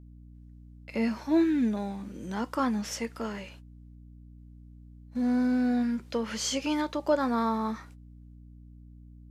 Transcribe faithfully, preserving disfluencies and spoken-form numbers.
絵本の中の世界。うーんと不思議なとこだな。